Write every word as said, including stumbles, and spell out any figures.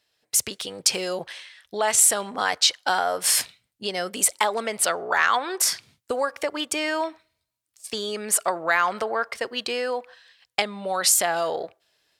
speaking to, less so much of, you know, these elements around the work that we do, themes around the work that we do, and more so